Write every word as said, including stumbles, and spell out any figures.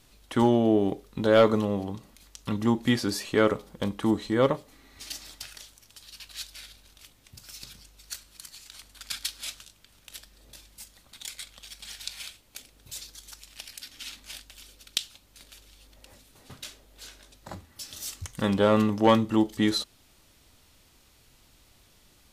two diagonal blue pieces here and two here. And then one blue piece.